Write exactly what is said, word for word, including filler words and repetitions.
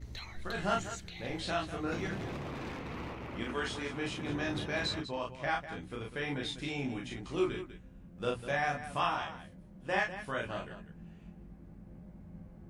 Fred Hunter, name sound familiar? University of Michigan men's basketball captain for the famous team which included the Fab Five. That Fred Hunter.